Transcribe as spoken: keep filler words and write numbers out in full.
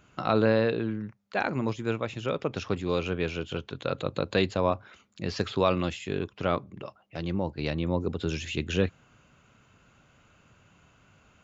Ale tak, no możliwe, że właśnie, że o to też chodziło, że wiesz, że ta, ta, ta, ta i cała seksualność, która, no ja nie mogę, ja nie mogę, bo to jest rzeczywiście grzech.